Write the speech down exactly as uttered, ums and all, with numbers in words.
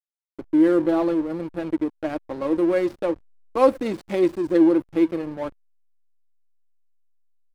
the Sierra Valley, women tend to get fat below the waist. So both these cases, they would have taken in more.